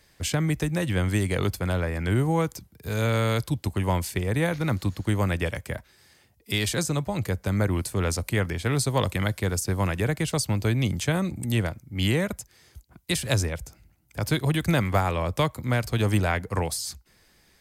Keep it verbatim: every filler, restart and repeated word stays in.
Semmit, egy negyven vége, ötven eleje nő volt, tudtuk, hogy van férje, de nem tudtuk, hogy van egy gyereke. És ezen a banketten merült föl ez a kérdés. Először valaki megkérdezte, hogy van egy gyerek, és azt mondta, hogy nincsen, nyilván miért, és ezért. Tehát, hogy ők nem vállaltak, mert hogy a világ rossz.